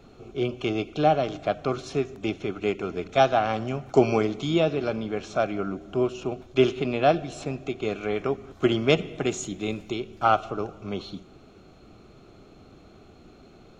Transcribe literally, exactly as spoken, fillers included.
en que declara el catorce de febrero de cada año como el día del aniversario luctuoso del general Vicente Guerrero, primer presidente afro-mexicano.